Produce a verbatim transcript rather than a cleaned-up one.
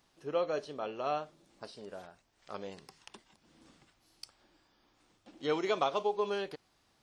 들어가지 말라 하시니라. 아멘. 예, 우리가 마가복음을